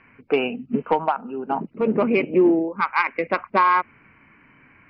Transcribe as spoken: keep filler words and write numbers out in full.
เป็นมีความหวังอยู่เนาะเพิ่นก็เฮ็ดอยู่หากอาจจะซักซ่า